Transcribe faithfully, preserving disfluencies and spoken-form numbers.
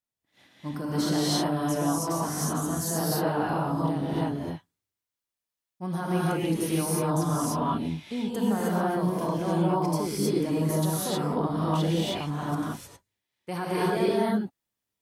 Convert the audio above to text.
Hon kunde känna hans vaksamma snälla ögon. Hon hade inte brytt sig om hans barn. Inte förrän hon fått en lång tid demonstration av redan haft. Det hade igen